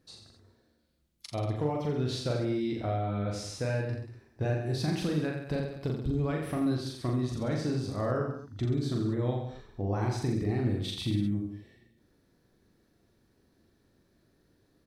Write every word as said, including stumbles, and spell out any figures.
Uh, the co-author of this study uh, said that essentially that, that the blue light from this from these devices are doing some real lasting damage to